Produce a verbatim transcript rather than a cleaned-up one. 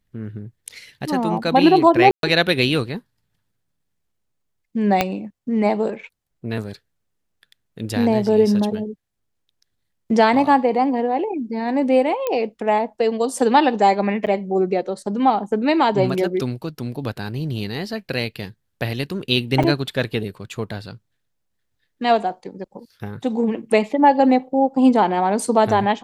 हम्म हम्म। अच्छा, तुम हाँ कभी मतलब ना बहुत ना। ट्रैक वगैरह पे गई हो क्या? नहीं, नेवर। नेवर। जाना नेवर चाहिए इन सच माय में। लाइफ। जाने और कहाँ दे रहे हैं घर वाले, जाने दे रहे हैं ट्रैक पे, उनको सदमा लग जाएगा, मैंने ट्रैक बोल दिया तो सदमा सदमे में आ जाएंगे मतलब अभी। तुमको तुमको बताना ही नहीं है ना ऐसा ट्रैक है। पहले तुम एक दिन अरे का कुछ करके देखो, छोटा सा। मैं बताती हूँ देखो। हाँ जो घूमने वैसे में अगर मेरे को कहीं जाना है, मानो सुबह हाँ जाना है